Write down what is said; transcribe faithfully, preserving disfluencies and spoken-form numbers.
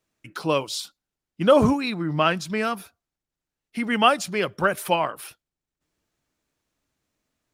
close. You know who he reminds me of? He reminds me of Brett Favre.